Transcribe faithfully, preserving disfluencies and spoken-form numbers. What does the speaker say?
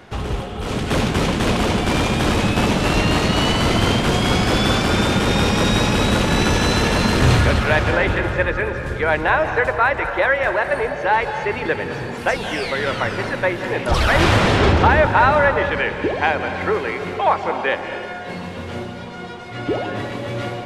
Congratulations, citizens. You are now certified to carry a weapon inside city limits. Thank you for your participation in the Race Firepower Initiative. Have a truly awesome day.